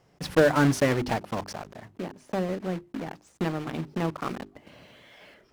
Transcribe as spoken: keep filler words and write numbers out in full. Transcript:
It's for unsavvy tech folks out there. Yes, so like, yes, never mind, no comment.